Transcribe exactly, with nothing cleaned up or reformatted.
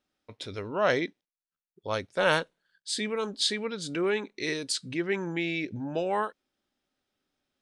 to the right, like that. See what I'm see what it's doing? It's giving me more